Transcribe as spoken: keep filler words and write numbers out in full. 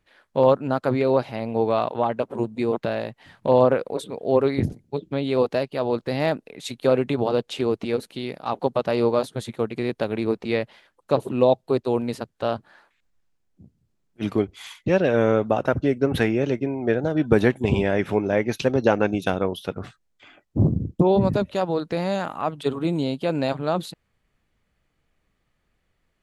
और ना कभी वो हैंग होगा, वाटर प्रूफ भी होता है। और उसमें और इस, उसमें ये होता है, क्या बोलते हैं, सिक्योरिटी बहुत अच्छी होती है उसकी, आपको पता ही होगा उसमें सिक्योरिटी कितनी तगड़ी होती है, उसका लॉक कोई तोड़ नहीं सकता। बिल्कुल। यार अ, बात आपकी एकदम सही है, लेकिन मेरा ना अभी बजट नहीं है आईफोन लायक, इसलिए मैं जाना नहीं चाह रहा हूँ उस तरफ। तो मतलब क्या बोलते हैं, आप जरूरी नहीं है कि आप नया, मतलब